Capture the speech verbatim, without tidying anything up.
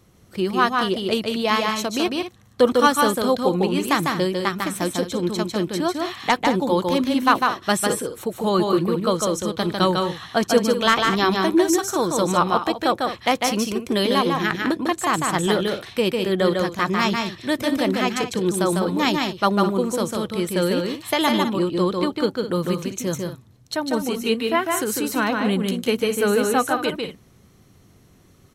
Khí Hoa Kỳ A P I cho biết tồn kho dầu thô của Mỹ giảm tới tám phẩy sáu triệu thùng trong tuần trước, đã củng cố thêm hy vọng và sự phục hồi của nhu cầu dầu thô toàn cầu. Ở chiều ngược lại, nhóm các nước xuất khẩu dầu mỏ OPEC cộng đã chính thức nới lỏng hạn mức cắt giảm sản lượng kể từ đầu tháng tám này, đưa thêm gần hai triệu thùng dầu mỗi ngày vào nguồn cung dầu thô thế giới sẽ là một yếu tố tiêu cực đối với thị trường. Trong một diễn biến khác, sự suy thoái của nền kinh tế thế giới do các biện